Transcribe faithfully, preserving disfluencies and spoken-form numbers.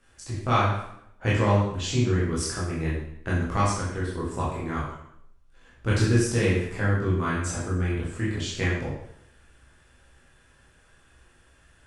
sixty-five. Hydraulic machinery was coming in, and the prospectors were flocking out. But to this day, the Caribou Mines have remained a freakish gamble.